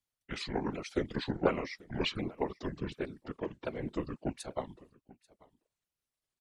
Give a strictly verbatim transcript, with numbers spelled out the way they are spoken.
Es uno de los centros urbanos más importantes del departamento de Cochabamba.